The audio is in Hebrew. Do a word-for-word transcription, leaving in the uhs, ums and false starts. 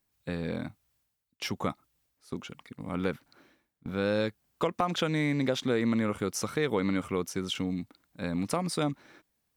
אה, תשוקה, סוג של, כאילו, הלב. וכל פעם כשאני ניגש ל... אם אני הולך להיות שכיר, או אם אני הולך להוציא איזשהו אה, מוצר מסוים,